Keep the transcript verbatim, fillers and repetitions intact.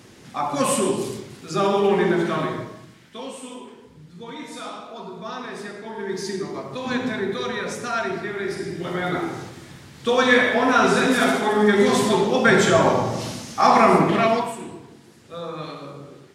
A ko su Zavulon i Neftalin? To su dvojica od dvanaest Jakovljevih sinova. To je teritorija starih jevrejskih plemena. To je ona zemlja koju je Gospod obećao Avramu, praocu,